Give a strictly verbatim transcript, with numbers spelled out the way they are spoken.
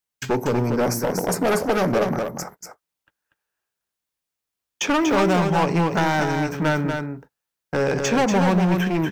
بکنیم این داستان رو. واسه برای خودم دارم حرف میزنم. چرا این آدم ها اینقدر میتونن، چرا ما ها نمیتونیم